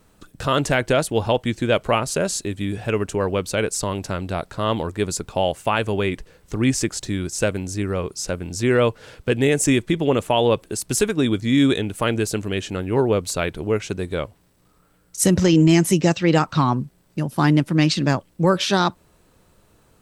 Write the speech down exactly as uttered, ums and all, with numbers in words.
contact us. We'll help you through that process. If you head over to our website at songtime dot com or give us a call, five oh eight, three six two, seven oh seven oh. But Nancy, if people want to follow up specifically with you and to find this information on your website, where should they go? Simply nancy guthrie dot com. You'll find information about workshop,